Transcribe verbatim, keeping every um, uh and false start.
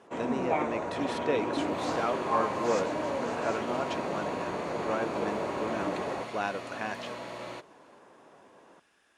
Then he had to make two stakes from stout hardwood, cut a notch at one end, and drive them into the ground with the flat of the hatchet.